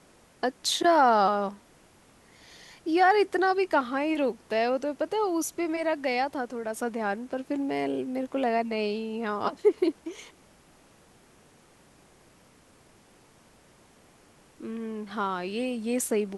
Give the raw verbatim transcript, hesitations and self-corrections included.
अच्छा यार, इतना भी कहाँ ही रोकता है वो, तो पता है उस पे मेरा गया था थोड़ा सा ध्यान, पर फिर मैं मेरे को लगा नहीं, हाँ। हम्म, हाँ, ये ये सही